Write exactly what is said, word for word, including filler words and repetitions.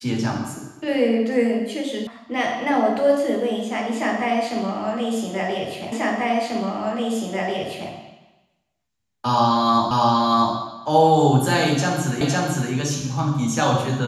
接这样子。对对，确实。那那我多次问一下，你想带什么类型的猎犬？想带什么类型的猎犬？啊啊哦，在这样子的这样子的一个情况底下，我觉得